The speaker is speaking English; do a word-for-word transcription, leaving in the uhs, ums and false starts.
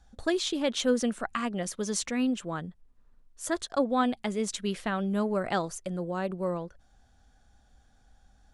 The place she had chosen for Agnes was a strange one, such a one as is to be found nowhere else in the wide world.